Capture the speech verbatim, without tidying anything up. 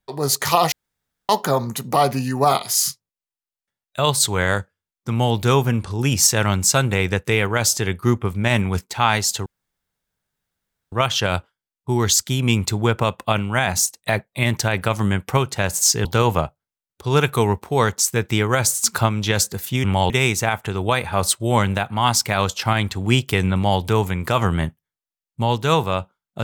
was cautiously welcomed by the U S. Elsewhere, the Moldovan police said on Sunday that they arrested a group of men with ties to Russia who were scheming to whip up unrest at anti-government protests in Moldova. Politico reports that the arrests come just a few days after the White House warned that Moscow is trying to weaken the Moldovan government. Moldova,